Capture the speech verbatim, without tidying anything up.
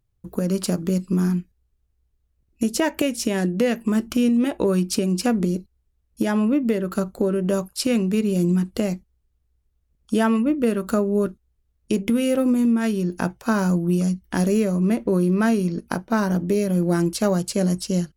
kwede i cabit man. Icak ki ceng adek matin me o i ceng cabit, yamo bibedo ka kodo dok ceng biryeny matek. Yamo bibedo ka wot i dwiro me mail apar wiye aryo me o i mail apar abiro i wang cawa acel acel.